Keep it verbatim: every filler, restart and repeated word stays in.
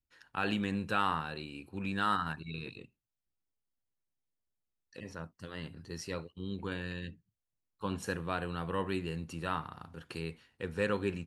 alimentari, culinarie. Esattamente, sia comunque conservare una propria identità, perché è vero che